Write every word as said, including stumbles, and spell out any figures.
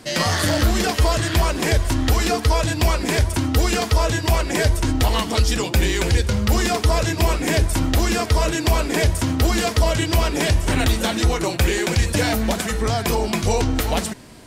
So who you calling one hit? Who you calling one hit? Who you calling one hit? Come on, country, don't play with it. Who you calling one hit? Who you calling one hit? Who you calling one hit? When I need Hollywood, don't play with it, yeah. Watch people at home, hope. Watch